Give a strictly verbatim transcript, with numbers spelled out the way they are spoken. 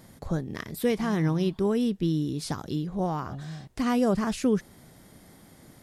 困难，所以他很容易多一笔少一画，他还有他数